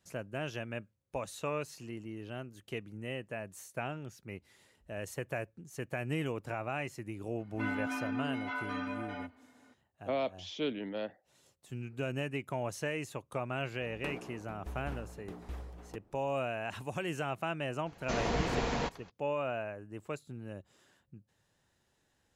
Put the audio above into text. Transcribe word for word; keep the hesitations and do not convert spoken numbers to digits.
Là-dedans, j'aimais pas ça si les, les gens du cabinet étaient à distance, mais euh, cette, a, cette année là, au travail, c'est des gros bouleversements là, qui ont eu lieu. Là. Euh, Absolument. Tu nous donnais des conseils sur comment gérer avec les enfants. Là. C'est, c'est pas... Euh, avoir les enfants à la maison pour travailler, c'est, c'est pas... Euh, des fois, c'est une... une